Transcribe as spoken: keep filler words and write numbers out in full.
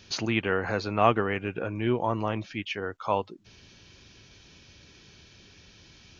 This leader has inaugurated a new online feature called